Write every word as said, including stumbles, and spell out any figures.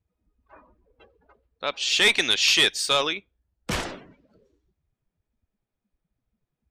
Stop shaking the shit, Sully.